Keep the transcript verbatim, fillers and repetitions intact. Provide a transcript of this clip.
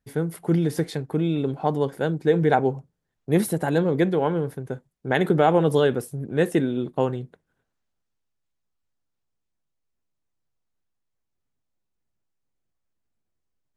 فاهم؟ في كل سيكشن، كل محاضره، فاهم، تلاقيهم بيلعبوها. نفسي اتعلمها بجد وعمري ما فهمتها، مع اني كنت بلعبها وانا صغير بس ناسي القوانين.